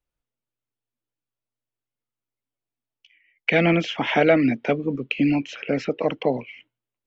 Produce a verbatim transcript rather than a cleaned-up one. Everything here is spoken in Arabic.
كان نصف حالة من التبغ بقيمة ثلاثة أرطال.